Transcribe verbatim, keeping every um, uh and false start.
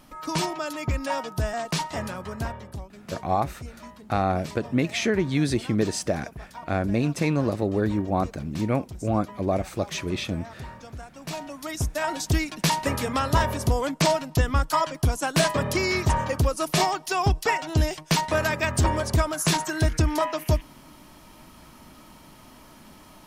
Cool, my nigga, never bad, and I will not be calling off. Uh, but make sure to use a humidistat. Uh, maintain the level where you want them. You don't want a lot of fluctuation. Down the street, thinking my life is more important than my car because I left my keys. It was a four-door Bentley, but I got too much common sense to let the motherfucker